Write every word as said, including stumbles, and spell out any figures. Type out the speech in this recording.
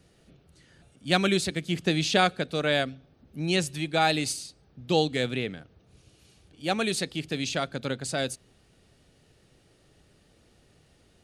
Я молюсь о каких-то вещах, которые не сдвигались долгое время. Я молюсь о каких-то вещах, которые касаются